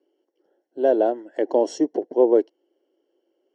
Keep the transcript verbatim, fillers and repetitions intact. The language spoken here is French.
La lame est conçue pour provoquer